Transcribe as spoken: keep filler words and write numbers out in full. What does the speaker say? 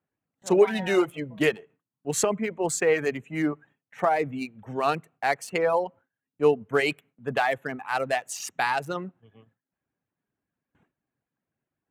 So what do you do if you get it? Well, some people say that if you try the grunt exhale, you'll break the diaphragm out of that spasm. Mm-hmm.